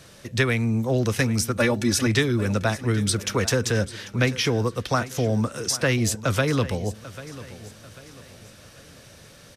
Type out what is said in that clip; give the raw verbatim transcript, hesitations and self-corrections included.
doing all the things that they obviously do in the back rooms of Twitter to make sure that the platform stays available.